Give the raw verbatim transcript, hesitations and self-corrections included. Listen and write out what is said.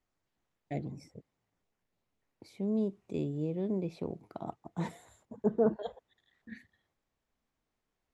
たりする。趣味って言えるんでしょうか？